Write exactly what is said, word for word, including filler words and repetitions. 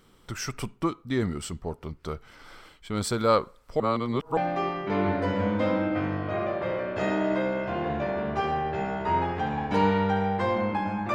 şu tuttu diyemiyorsun Portland'da. Şimdi mesela Portland'ın